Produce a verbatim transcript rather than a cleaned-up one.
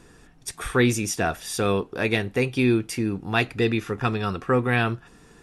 It's crazy stuff. So again, thank you to Mike Bibby for coming on the program.